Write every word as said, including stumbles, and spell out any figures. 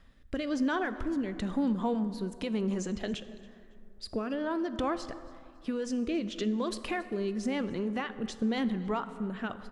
But it was not our prisoner to whom Holmes was giving his attention. Squatted on the doorstep, he was engaged in most carefully examining that which the man had brought from the house.